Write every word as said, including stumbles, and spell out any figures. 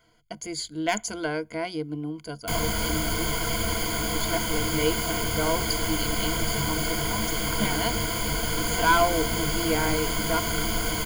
het is letterlijk, hè, je benoemt dat ook in het boek, dus letterlijk leven en dood die in één hand in hand gaan. De vrouw die jij dag